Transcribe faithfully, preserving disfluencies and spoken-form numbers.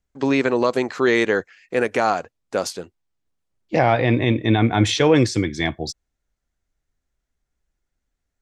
believe in a loving creator and a God, Dustin. Yeah. And, and, and I'm, I'm showing some examples